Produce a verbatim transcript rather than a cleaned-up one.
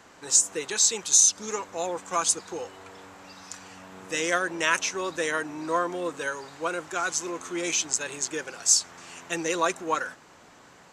They just seem to scoot all across the pool. They are natural, they are normal, they're one of God's little creations that He's given us. And they like water.